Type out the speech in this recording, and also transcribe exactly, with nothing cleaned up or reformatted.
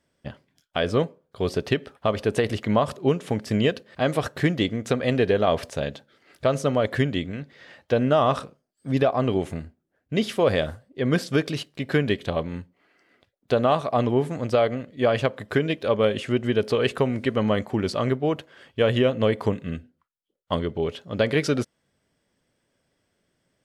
Ja, also, großer Tipp, habe ich tatsächlich gemacht und funktioniert. Einfach kündigen zum Ende der Laufzeit. Ganz normal kündigen, danach wieder anrufen. Nicht vorher. Ihr müsst wirklich gekündigt haben. Danach anrufen und sagen, ja, ich habe gekündigt, aber ich würde wieder zu euch kommen, gib mir mal ein cooles Angebot. Ja, hier, Neukundenangebot. Und dann kriegst du das